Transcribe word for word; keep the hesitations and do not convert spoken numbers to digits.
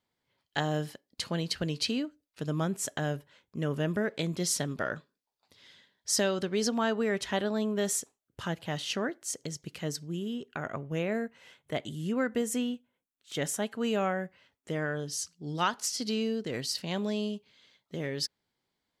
of twenty twenty-two for the months of November and December. So the reason why we are titling this podcast Shorts is because we are aware that you are busy just like we are. There's lots to do. There's family. There's